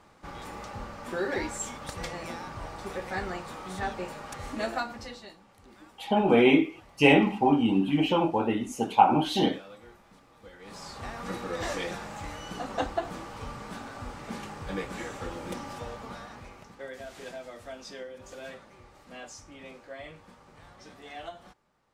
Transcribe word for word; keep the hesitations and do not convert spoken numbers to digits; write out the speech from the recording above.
breweries and keep it friendly and happy. No competition. 称为简朴隐居生活的一次尝试。Very happy to have our friends here today. Matt's eating grain. Is it Vienna?